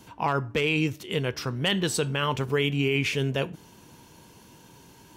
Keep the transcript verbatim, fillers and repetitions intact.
are bathed in a tremendous amount of radiation that